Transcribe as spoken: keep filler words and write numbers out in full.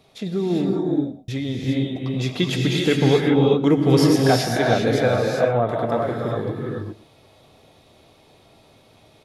Do, de, de que tipo de tribo, grupo você se encaixa? Obrigado, essa é a palavra que eu estava procurando.